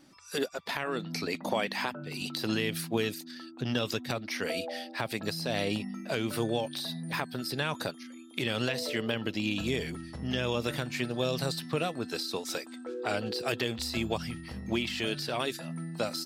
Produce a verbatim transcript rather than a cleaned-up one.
apparently quite happy to live with another country having a say over what happens in our country. You know, unless you're a member of the E U, no other country in the world has to put up with this sort of thing. And I don't see why we should either. That's